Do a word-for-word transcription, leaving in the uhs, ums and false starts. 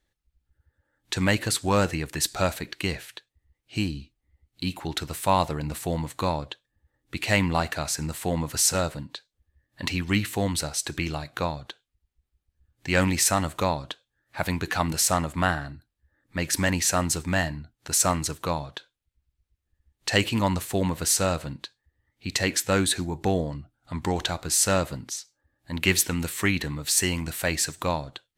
To make us worthy of this perfect gift, he, equal to the Father in the form of God, became like us in the form of a servant, and he reforms us to be like God. The only Son of God, having become the Son of Man, makes many sons of men the sons of God. Taking on the form of a servant, he takes those who were born and brought up as servants, and gives them the freedom of seeing the face of God